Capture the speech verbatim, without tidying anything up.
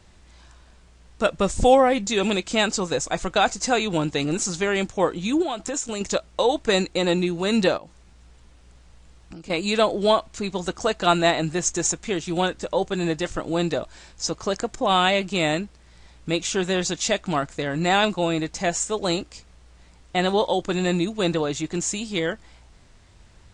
But before I do, I'm going to cancel this. I forgot to tell you one thing, and this is very important. You want this link to open in a new window. Okay, you don't want people to click on that and this disappears. You want it to open in a different window. So click apply again. Make sure there's a check mark there. Now I'm going to test the link, and it will open in a new window, as you can see here.